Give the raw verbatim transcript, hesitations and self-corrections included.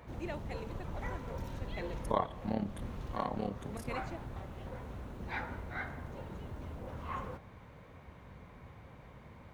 دي لو كلمتك اصلا مش هتكلمك. اه ممكن اه ممكن ما كانتش